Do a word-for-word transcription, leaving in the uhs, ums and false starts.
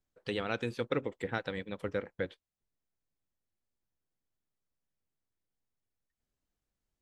te llama la atención, pero porque ajá, también es una falta de respeto.